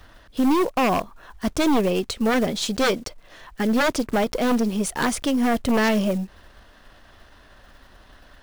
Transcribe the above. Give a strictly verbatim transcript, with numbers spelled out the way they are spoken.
He knew all, at any rate more than she did, and yet it might end in his asking her to marry him.